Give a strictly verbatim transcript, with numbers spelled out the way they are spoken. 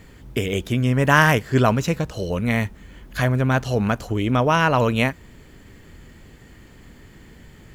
เอ๋เอ๋คิดงี้ไม่ได้คือเราไม่ใช่กระโถนไงใครมันจะมาถมมาถุยมาว่าเราอย่างเงี้ย